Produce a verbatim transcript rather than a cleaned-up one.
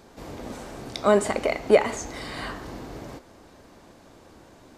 One second, yes.